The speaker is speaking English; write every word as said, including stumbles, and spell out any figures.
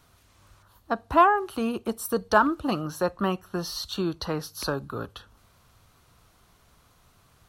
Apparently, it's the dumplings that make this stew taste so good.